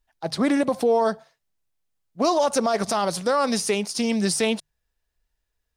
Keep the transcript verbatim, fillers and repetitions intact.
I tweeted it before. Will Lutz and Michael Thomas, if they're on the Saints team, the Saints